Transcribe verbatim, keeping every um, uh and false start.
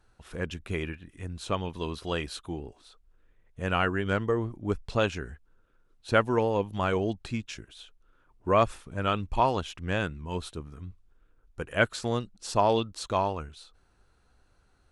educated in some of those lay schools. And I remember with pleasure several of my old teachers, rough and unpolished men, most of them, but excellent, solid scholars.